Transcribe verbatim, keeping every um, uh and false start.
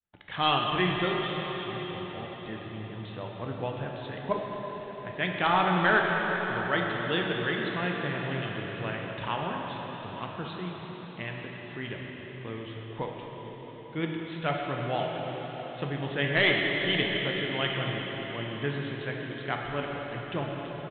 com. Today's dose from Walt Disney himself. What did Walt have to say? Quote, I thank God and America for the right to live and raise my family under the flag of tolerance, democracy, and freedom. Close quote. Good stuff from Walt. Some people say, hey, eat it. I thought you didn't like when, when business executives got political. I don't.